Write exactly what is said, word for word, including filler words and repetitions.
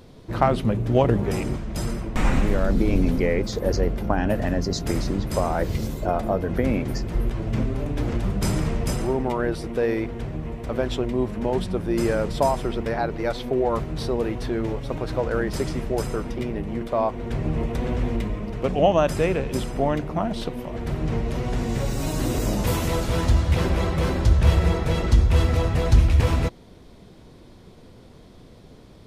Cosmic Watergate. We are being engaged as a planet and as a species by uh, other beings. Rumor is that they eventually moved most of the uh, saucers that they had at the S four facility to someplace called Area sixty-four thirteen in Utah. But all that data is born classified.